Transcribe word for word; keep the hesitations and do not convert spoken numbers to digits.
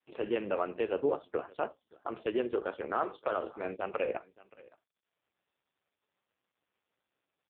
seient davanter de dues places, amb seients ocasionals per als nens enrere.